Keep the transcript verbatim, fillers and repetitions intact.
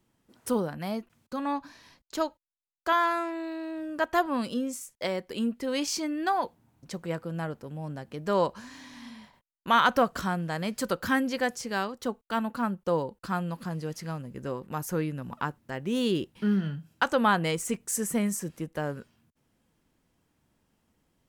そうだね。その直感が多分インス、えーと、イントゥイションの直訳になると思うんだけど、まああとは感だね。ちょっと漢字が違う。直感の感と感の漢字は違うんだけど、まあそういうのもあったり、うん、あとまあね、シックスセンスって言ったら